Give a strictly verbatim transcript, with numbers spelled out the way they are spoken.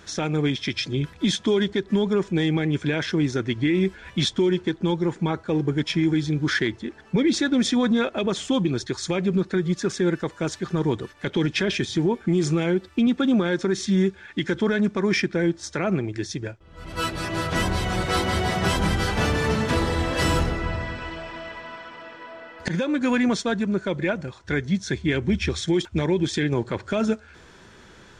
Санова из Чечни, историк-этнограф Наима Нефляшева из Адыгеи, историк-этнограф Макка Албогачиева из Ингушетии. Мы беседуем сегодня об особенностях свадебных традиций северокавказских народов, которые чаще всего не знают и не понимают в России, и которые они порой считают странными для себя. Когда мы говорим о свадебных обрядах, традициях и обычаях свойств народу Северного Кавказа,